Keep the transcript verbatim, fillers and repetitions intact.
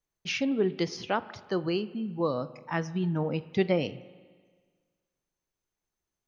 Automation will disrupt the way we work as we know it today.